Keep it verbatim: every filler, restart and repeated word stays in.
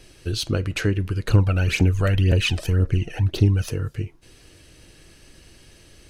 This may be treated with a combination of radiation therapy and chemotherapy.